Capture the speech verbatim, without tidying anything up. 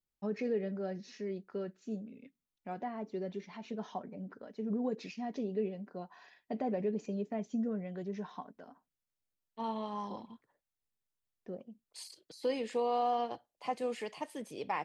然后这个人格是一个妓女，然后大家觉得就是他是个好人格，就是如果只剩下这一个人格，那代表这个嫌疑犯心中的人格就是好的。哦，对，所以说他就是他自己把